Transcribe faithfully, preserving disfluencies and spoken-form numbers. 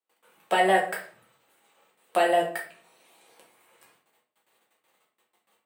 पलक पलक।